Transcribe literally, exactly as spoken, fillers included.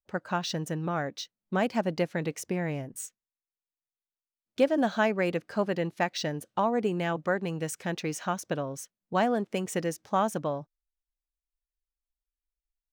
precautions in March, might have a different experience. Given the high rate of COVID infections already now burdening this country's hospitals, Weiland thinks it is plausible